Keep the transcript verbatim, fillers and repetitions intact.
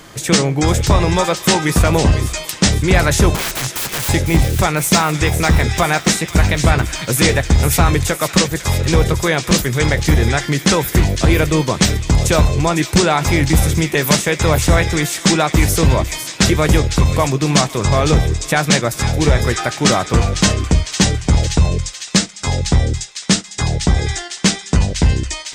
Csorongós panu, magad fog vissza most. Mi ez a sok? Nincs fene szándék, nekem pane, tessék nekem benne. Az érdek nem számít, csak a profit. Én voltok olyan profit, hogy megtűrődnek, mint Tofi a híradóban. Csak manipulál, hír biztos, mint egy vassajtó. A sajtó is kulát ír, szóval ki vagyok, kamudumátor, hallod? Csász meg azt, uralj, hogy te kurátor.